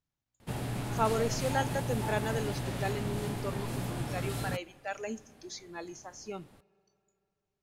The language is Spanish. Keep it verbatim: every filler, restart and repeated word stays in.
Favoreció la alta temprana del hospital en un entorno comunitario para evitar la institucionalización.